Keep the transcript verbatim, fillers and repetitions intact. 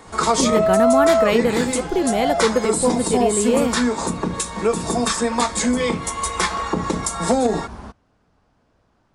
இந்த கனமான கிரைண்டரை எப்படி மேல கொண்டு வைப்போம்னு தெரியலையே.